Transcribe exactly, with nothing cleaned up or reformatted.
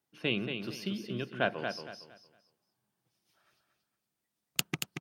thing to see in your travels.